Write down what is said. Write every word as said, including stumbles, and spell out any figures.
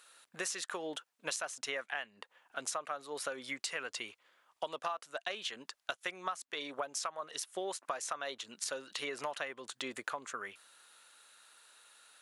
This is called necessity of end, and sometimes also utility. On the part of the agent, a thing must be when someone is forced by some agent so that he is not able to do the contrary.